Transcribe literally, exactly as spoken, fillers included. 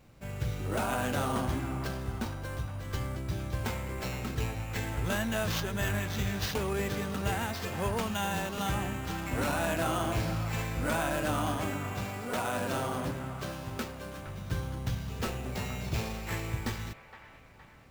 Right on. Lend us some energy so it can last the whole night long. Right on, right on, right on.